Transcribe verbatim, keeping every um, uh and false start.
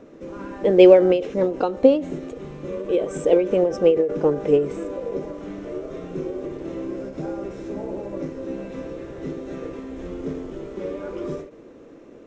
And they were made from gum paste? Yes, everything was made with gum paste.